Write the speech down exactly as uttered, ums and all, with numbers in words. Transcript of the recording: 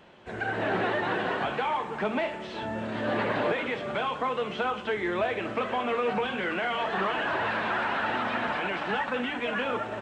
A dog commits. They just Velcro themselves to your leg and flip on their little blender, and they're off and running. And there's nothing you can do.